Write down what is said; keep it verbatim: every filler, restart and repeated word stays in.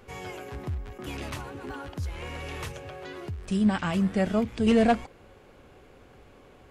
Tina ha interrotto il racconto.